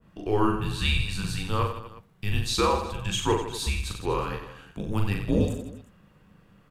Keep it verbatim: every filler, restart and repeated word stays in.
or disease is enough in itself to disrupt the seed supply, but when they both